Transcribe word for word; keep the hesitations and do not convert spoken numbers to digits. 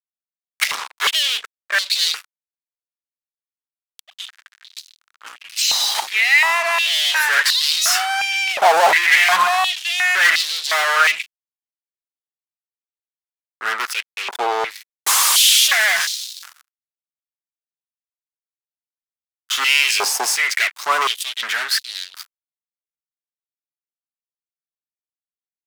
Okay. Get it! Flexies. I love you, man. Thank you for powering. Remember to take a pull. Jesus, this thing's got plenty of fucking jump scares.